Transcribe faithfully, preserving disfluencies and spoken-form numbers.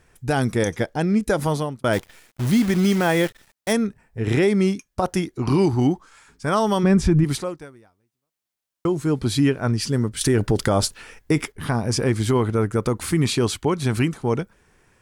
Duinkerke, Anita van Zandwijk, Wiebe Niemeyer en Remy Patirohu. Zijn allemaal mensen die besloten hebben... ja, zoveel plezier aan die Slimmer Presteren podcast. Ik ga eens even zorgen dat ik dat ook financieel support. Die zijn vriend geworden.